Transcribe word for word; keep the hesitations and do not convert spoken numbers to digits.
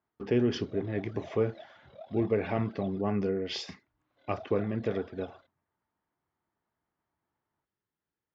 portero y su primer equipo fue Wolverhampton Wanderers, actualmente retirado.